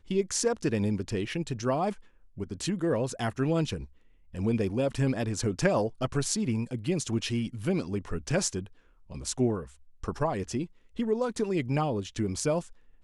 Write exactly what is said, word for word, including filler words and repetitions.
He accepted an invitation to drive with the two girls after luncheon, and when they left him at his hotel, a proceeding against which he vehemently protested on the score of propriety, he reluctantly acknowledged to himself